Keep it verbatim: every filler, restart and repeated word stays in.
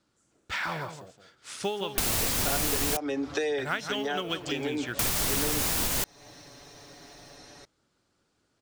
powerful, full of. Están debidamente and I don't know what demons you're.